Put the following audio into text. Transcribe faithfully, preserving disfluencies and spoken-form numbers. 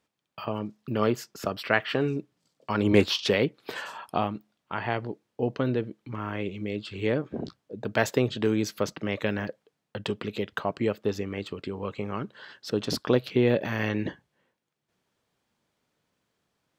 um, noise subtraction on image J. Um, I have opened the, my image here. The best thing to do is first make an, a duplicate copy of this image what you're working on. So just click here and